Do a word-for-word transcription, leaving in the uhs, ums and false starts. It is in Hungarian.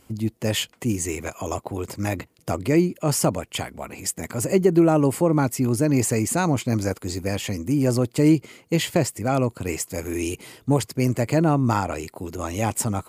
együttes tíz éve alakult meg. Tagjai a szabadságban hisznek. Az egyedülálló formáció zenészei számos nemzetközi verseny díjazottjai és fesztiválok résztvevői. Most pénteken a Márai Kultban játszanak